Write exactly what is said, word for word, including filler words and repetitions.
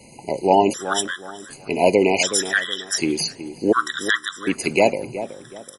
uh, law, law, law, and other nationalities work together.